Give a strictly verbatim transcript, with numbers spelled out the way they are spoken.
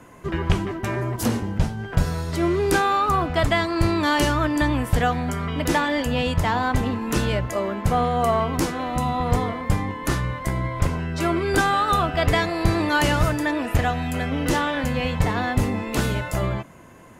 จุ่มโนกระดังเอาโยนังสรงนึกดอลใหญ่ตามีเมียปนปอจุ่มโนกระดังเอาโยนังสรงนึกดอลใหญ่ตามีเมียปน